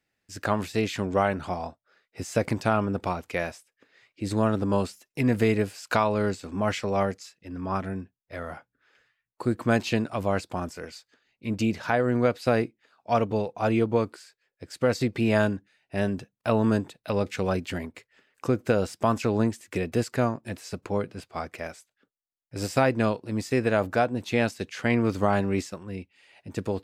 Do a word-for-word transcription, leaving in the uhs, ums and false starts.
is a conversation with Ryan Hall, his second time on the podcast. He's one of the most innovative scholars of martial arts in the modern era. Quick mention of our sponsors: Indeed hiring website, Audible audiobooks, ExpressVPN, and Element Electrolyte Drink. Click the sponsor links to get a discount and to support this podcast. As a side note, let me say that I've gotten a chance to train with Ryan recently and to both